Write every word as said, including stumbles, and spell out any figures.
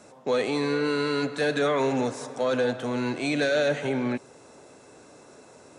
وإن تدع مثقلة إلى حمل